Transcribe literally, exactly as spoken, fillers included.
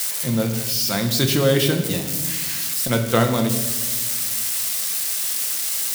in the same situation. Yeah. And I don't want to